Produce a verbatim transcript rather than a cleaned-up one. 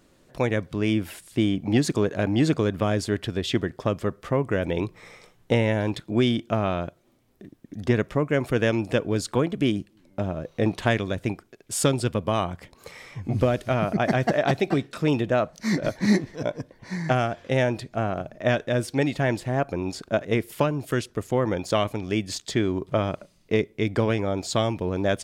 point, I believe, the musical uh, musical advisor to the Schubert Club for Programming, and we uh, did a program for them that was going to be uh, entitled, I think, Sons of a Bach, but uh, I, I, th- I think we cleaned it up. Uh, uh, and uh, as many times happens, uh, a fun first performance often leads to uh, a, a going ensemble, and that's